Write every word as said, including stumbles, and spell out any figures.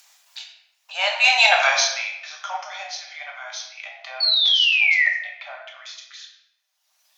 Yanbian University is a comprehensive university endowed with distinct ethnic characteristics.